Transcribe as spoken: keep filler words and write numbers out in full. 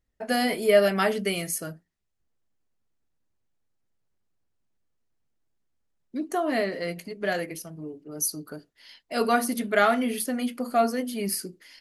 e ela é mais densa. Então é, é equilibrada a questão do, do açúcar. Eu gosto de brownie justamente por causa disso.